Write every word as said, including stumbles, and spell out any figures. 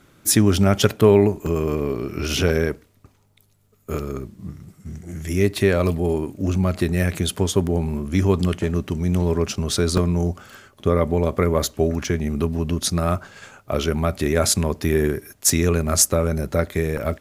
si už načrtol, že viete, alebo už máte nejakým spôsobom vyhodnotenú tú minuloročnú sezónu, ktorá bola pre vás poučením do budúcna a že máte jasno tie ciele nastavené také,